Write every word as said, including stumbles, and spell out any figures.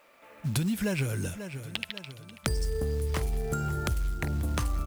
Denis Flageol.